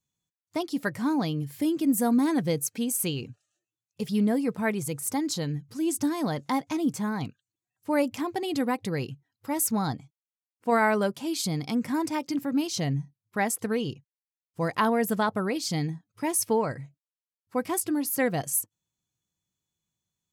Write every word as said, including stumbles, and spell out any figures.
Thank you for calling Fink and Zelmanovitz P C. If you know your party's extension, please dial it at any time. For a company directory, press one. For our location and contact information, press three. For hours of operation, press four. For customer service,